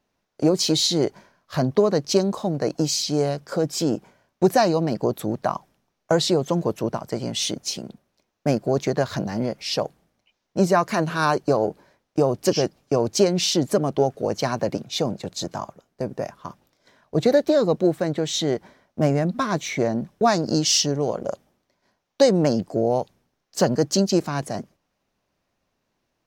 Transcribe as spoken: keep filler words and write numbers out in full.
尤其是很多的监控的一些科技不再由美国主导，而是由中国主导这件事情，美国觉得很难忍受。你只要看他有有这个有监视这么多国家的领袖，你就知道了，对不对？哈，我觉得第二个部分就是美元霸权万一失落了，对美国整个经济发展